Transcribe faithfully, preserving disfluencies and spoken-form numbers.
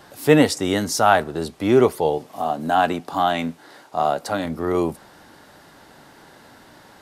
finish the inside with this beautiful uh, knotty pine uh, tongue and groove.